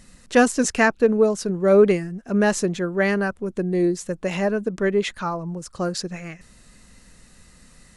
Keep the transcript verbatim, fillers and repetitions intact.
Just as Captain Wilson rode in, a messenger ran up with the news that the head of the British column was close at hand.